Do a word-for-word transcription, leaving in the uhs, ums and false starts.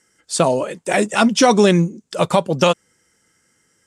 So I, I'm juggling a couple dozen